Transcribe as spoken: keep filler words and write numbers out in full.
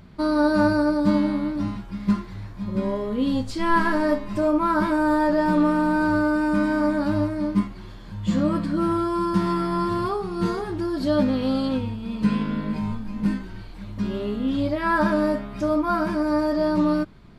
ওই চাঁদ তোমার আমার শুধু দুজনে, এই রাত তোমার আমার।